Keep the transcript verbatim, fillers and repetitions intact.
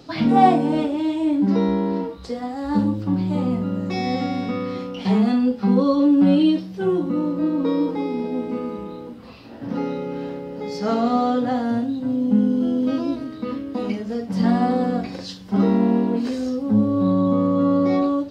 hand down from heaven and pull me through. Cause all I need is a touch from